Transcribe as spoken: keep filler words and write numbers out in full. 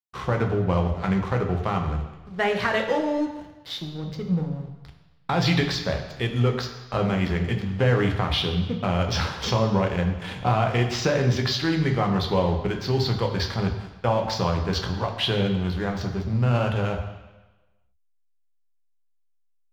incredible wealth and incredible family. They had it all. She wanted more. As you'd expect, it looks amazing. It's very fashion, uh, so I'm right in. Uh, it's set in this extremely glamorous world, but it's also got this kind of dark side. There's corruption, there's reality, there's murder.